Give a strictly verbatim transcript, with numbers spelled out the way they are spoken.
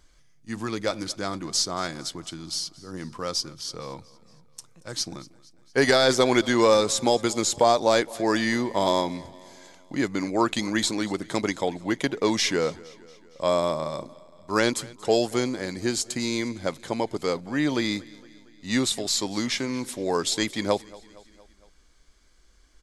You've really gotten this down to a science, which is very impressive, so excellent. Hey guys, I want to do a small business spotlight for you. Um, we have been working recently with a company called Wicked OSHA. Uh, Brent Colvin and his team have come up with a really useful solution for safety and health